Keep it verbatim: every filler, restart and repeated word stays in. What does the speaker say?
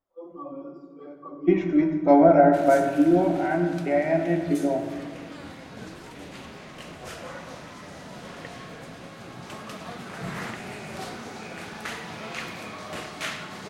Novels were published with cover art by Leo and Diane Dillon.